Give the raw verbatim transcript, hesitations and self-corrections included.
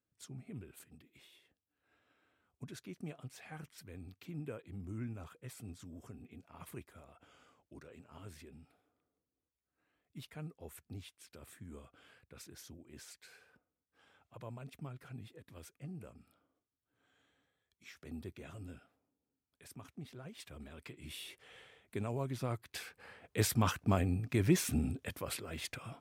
zum Himmel, finde ich. Und es geht mir ans Herz, wenn Kinder im Müll nach Essen suchen in Afrika oder in Asien. Ich kann oft nichts dafür, dass es so ist. Aber manchmal kann ich etwas ändern. Ich spende gerne. Es macht mich leichter, merke ich. Genauer gesagt, es macht mein Gewissen etwas leichter.